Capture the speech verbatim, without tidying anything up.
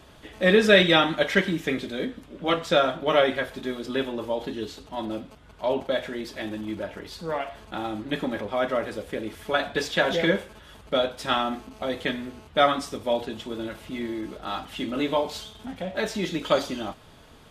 It is a, um, a tricky thing to do. What, uh, what I have to do is level the voltages on the old batteries and the new batteries. Right. Um, nickel metal hydride has a fairly flat discharge yeah. curve, but um, I can balance the voltage within a few, uh, few millivolts. Okay. That's usually close enough.